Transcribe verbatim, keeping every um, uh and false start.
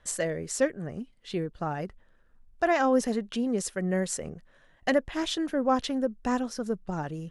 "Very certainly," she replied, "but I always had a genius for nursing, and a passion for watching the battles of the body.